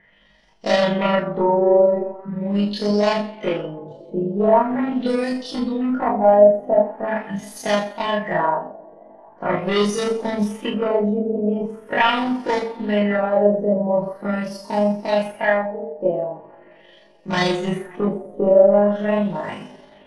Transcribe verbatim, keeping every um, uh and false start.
é uma dor muito latente e é uma dor que nunca vai se apagar. Talvez eu consiga administrar um pouco melhor as emoções com o passar do tempo, mas esquecê-la jamais.